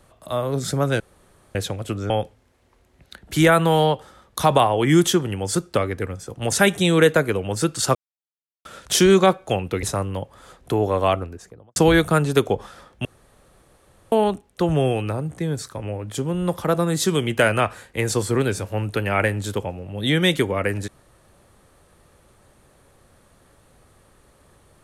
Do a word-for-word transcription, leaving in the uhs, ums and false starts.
あすいません。がちょっとピアノカバーを YouTube にもずっと上げてるんですよ。もう最近売れたけどもずっとさ中学校の時さんの動画があるんですけども、そういう感じでこうもうともうなんていうんですか、もう自分の体の一部みたいな演奏するんですよ。本当にアレンジとかももう有名曲アレンジ